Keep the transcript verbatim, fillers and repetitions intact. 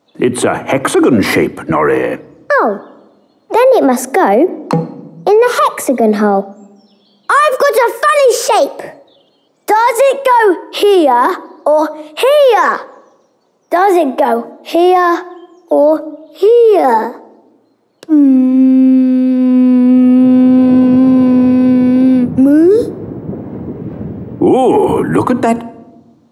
It's a hexagon shape, Norrie. Oh, then it must go in the hexagon hole. I've got a funny shape. Does it go here or here? Does it go here or here? Mm-hmm. Oh, look at that